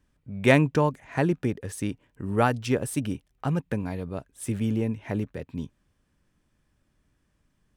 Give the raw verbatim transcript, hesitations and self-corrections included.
Gangtok helipad ꯑꯁꯤ ꯔꯥꯖ꯭ꯌ ꯑꯁꯤꯒꯤ ꯑꯃꯠꯇ ꯉꯥꯏꯔꯕ ꯁꯤꯚꯤꯂꯤꯌꯟ ꯍꯦꯂꯤꯄꯦꯗꯅꯤ꯫